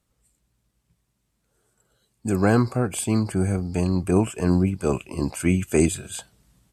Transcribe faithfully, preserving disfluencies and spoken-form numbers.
The ramparts seem to have been built and rebuilt in three phases.